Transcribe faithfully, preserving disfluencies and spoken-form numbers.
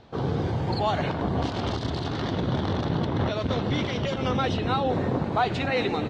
Vambora. Pelotão pica inteiro na marginal. Vai, tira ele, mano.